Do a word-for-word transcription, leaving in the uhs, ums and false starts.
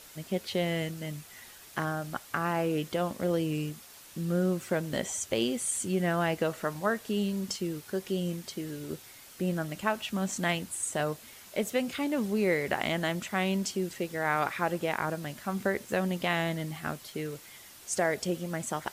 in the kitchen, and um, I don't really move from this space. You know, I go from working to cooking to being on the couch most nights. So it's been kind of weird, and I'm trying to figure out how to get out of my comfort zone again and how to start taking myself